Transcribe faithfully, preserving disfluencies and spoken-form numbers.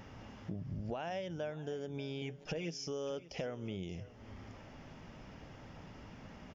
Why learned me? Please tell me.